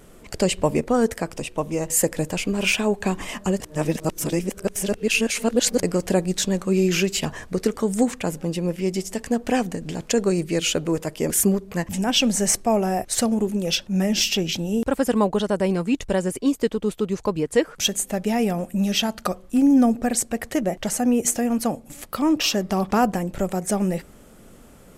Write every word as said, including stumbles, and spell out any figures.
Ktoś powie poetka, ktoś powie sekretarz marszałka, ale do tego tragicznego jej życia, bo tylko wówczas będziemy wiedzieć tak naprawdę, dlaczego jej wiersze były takie smutne. W naszym zespole są również mężczyźni. Profesor Małgorzata Dajnowicz, prezes Instytutu Studiów Kobiecych. Przedstawiają nierzadko inną perspektywę, czasami stojącą w kontrze do badań prowadzonych